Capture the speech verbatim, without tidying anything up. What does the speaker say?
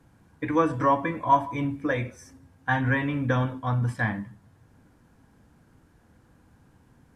It was dropping off in flakes and raining down on the sand.